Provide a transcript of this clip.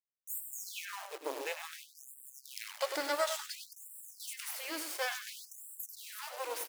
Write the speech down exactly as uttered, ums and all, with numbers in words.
Тобто, на ваш Союз вибору